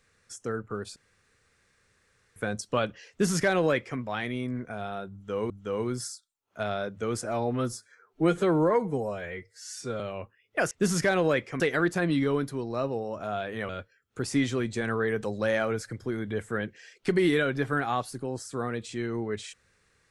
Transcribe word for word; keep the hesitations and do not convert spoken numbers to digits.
third person defense, but this is kind of like combining uh, those those uh, those elements with a roguelike. So yes, this is kind of like every time you go into a level, uh, you know, uh, procedurally generated. The layout is completely different. Could be, you know, different obstacles thrown at you, which